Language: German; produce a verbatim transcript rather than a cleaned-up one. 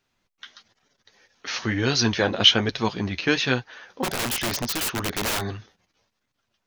Früher sind wir an Aschermittwoch in die Kirche und anschließend zur Schule gegangen.